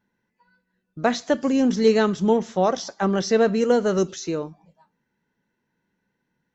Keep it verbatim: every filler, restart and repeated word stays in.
Va establir uns lligams molt forts amb la seva vila d'adopció.